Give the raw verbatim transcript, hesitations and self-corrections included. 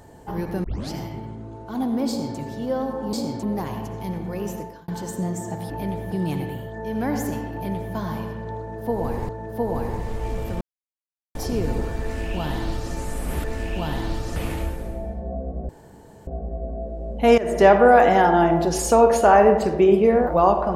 Group emotion. On a mission to heal, unite, and raise the consciousness of humanity. Immersing in five, four, four, three, two, one, one. Hey, it's Deborah, and I'm just so excited to be here. Welcome.